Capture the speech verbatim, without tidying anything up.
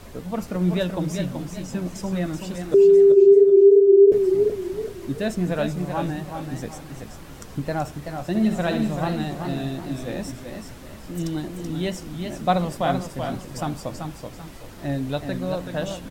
Po prostu robi wielką, wielką, sumujemy wszystko, wszystko, wszystko. I to jest niezrealizowany zysk. I teraz ten niezrealizowany zysk jest, jest bardzo słaby sam w sobie. Dlatego też